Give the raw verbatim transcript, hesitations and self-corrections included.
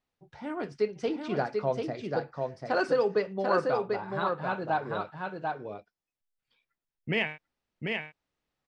parents didn't teach parents you that didn't context. Teach you that context. Tell us a little bit more about that. How, how did that work? How, how did that work? Man, man.